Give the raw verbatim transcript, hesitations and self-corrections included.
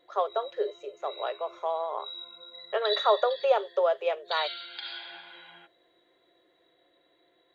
เขาต้องถือศีลสองร้อยกว่าข้อดังนั้นเขาต้องเตรียมตัวเตรียมใจ